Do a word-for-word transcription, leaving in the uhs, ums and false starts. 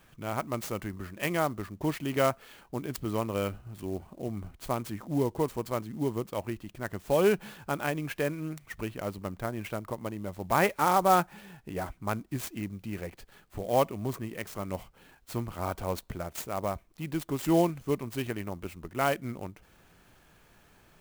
Da hat man es natürlich ein bisschen enger, ein bisschen kuscheliger und insbesondere so um zwanzig Uhr, kurz vor zwanzig Uhr wird es auch richtig knackevoll an einigen Ständen. Sprich also beim Tannenstand kommt man nicht mehr vorbei, aber ja, man ist eben direkt vor Ort und muss nicht extra noch zum Rathausplatz. Aber die Diskussion wird uns sicherlich noch ein bisschen begleiten und